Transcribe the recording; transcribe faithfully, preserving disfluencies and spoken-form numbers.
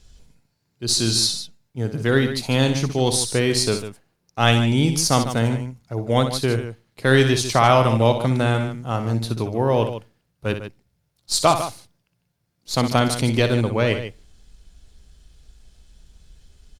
This is, you know, the very tangible space of, I need something. I want to carry this child and welcome them um, into the world, but stuff sometimes can get in the way.